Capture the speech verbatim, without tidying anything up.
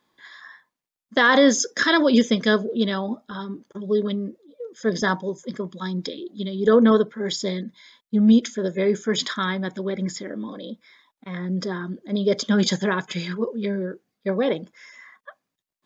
that is kind of what you think of, you know, um, probably when, for example, think of blind date. You know, you don't know the person, you meet for the very first time at the wedding ceremony, and um, and you get to know each other after your your your wedding.